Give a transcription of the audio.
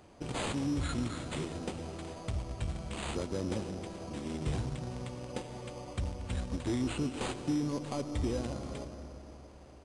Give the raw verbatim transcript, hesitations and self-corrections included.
Слышишь, загоняет меня, дышит в спину опять.